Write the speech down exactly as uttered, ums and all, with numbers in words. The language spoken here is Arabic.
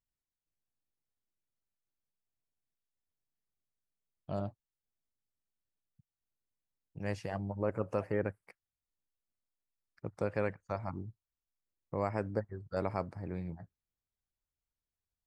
اه. ماشي يا عم، والله كتر خيرك. كتر خيرك، صح. واحد باكس بقاله حبة حلوين يعني.